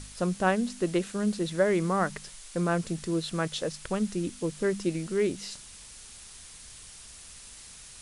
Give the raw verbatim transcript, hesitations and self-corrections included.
Sometimes the difference is very marked, amounting to as much as twenty or thirty degrees.